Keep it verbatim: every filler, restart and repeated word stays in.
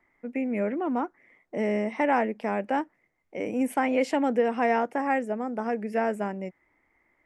bilmiyorum ama e, her halükarda e, insan yaşamadığı hayatı her zaman daha güzel zannediyor.